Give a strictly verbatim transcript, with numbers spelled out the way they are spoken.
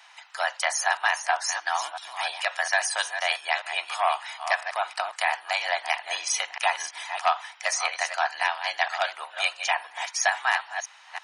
ก็จะสามารถตอบสนองให้กับประชาชนได้อย่างเพียงพอกับความต้องการในระยะนี้เช่นกันเพราะเกษตรกรลาวในนครหลวงเวียงจันทร์สามารถ